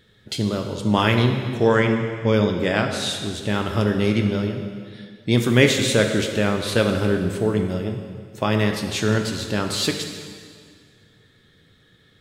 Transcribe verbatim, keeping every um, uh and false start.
Team levels. Mining, quarrying, oil and gas was down one hundred eighty million. The information sector is down seven hundred forty million. Finance insurance is down six